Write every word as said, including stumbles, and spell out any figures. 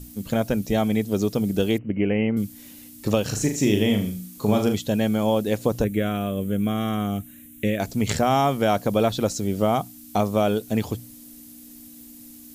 מבחינת הנטייה המינית והזהות המגדרית בגילאים כבר יחסית צעירים. כמובן זה משתנה מאוד איפה אתה גר ומה התמיכה והקבלה של הסביבה, אבל אני חושב